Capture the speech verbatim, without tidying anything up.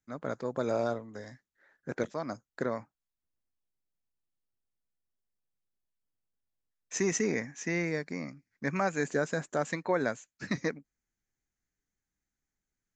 ¿no? Para todo paladar de, de personas, creo. Sí, sigue, sigue aquí. Es más, este, hace hasta hacen colas.